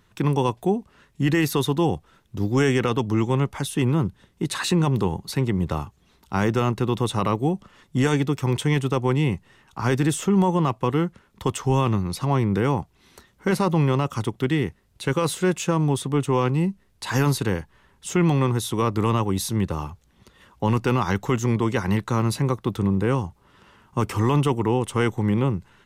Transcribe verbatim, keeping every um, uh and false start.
느끼는 것 같고 일에 있어서도 누구에게라도 물건을 팔 수 있는 이 자신감도 생깁니다. 아이들한테도 더 잘하고 이야기도 경청해 주다 보니 아이들이 술 먹은 아빠를 더 좋아하는 상황인데요. 회사 동료나 가족들이 제가 술에 취한 모습을 좋아하니 자연스레 술 먹는 횟수가 늘어나고 있습니다. 어느 때는 알코올 중독이 아닐까 하는 생각도 드는데요. 어, 결론적으로 저의 고민은